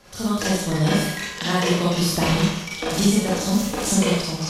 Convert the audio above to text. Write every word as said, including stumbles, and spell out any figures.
trente-treize virgule neuf, Radio Campus Paris, dix-sept heures trente, cinq heures trente.